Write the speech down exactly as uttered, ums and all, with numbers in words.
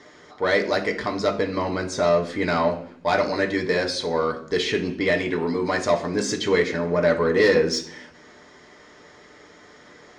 right? Like it comes up in moments of, you know, well, I don't want to do this, or this shouldn't be, I need to remove myself from this situation, or whatever it is.